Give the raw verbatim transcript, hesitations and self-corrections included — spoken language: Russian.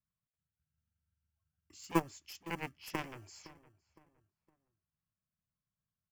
симс четыре челлендж